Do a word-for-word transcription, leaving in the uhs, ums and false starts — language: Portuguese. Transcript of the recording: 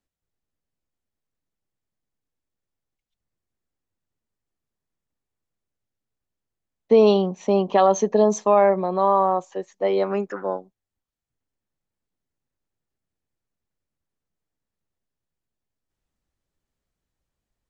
Sim, sim, que ela se transforma. Nossa, esse daí é muito bom.